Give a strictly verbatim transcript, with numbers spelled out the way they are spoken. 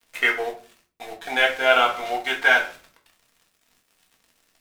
cable, and we'll connect that up and we'll get that